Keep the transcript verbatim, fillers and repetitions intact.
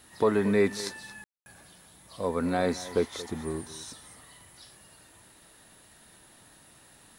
pollinates our nice vegetables.